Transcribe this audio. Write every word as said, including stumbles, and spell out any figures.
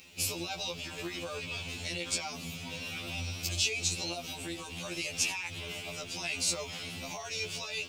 It's the level of your reverb, and it, um, it changes the level of reverb or the attack of the playing. So the harder you play,